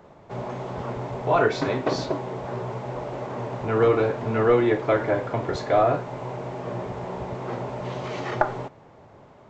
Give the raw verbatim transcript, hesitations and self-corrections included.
Water snakes. Nerodia, Nerodia clarka comprascata.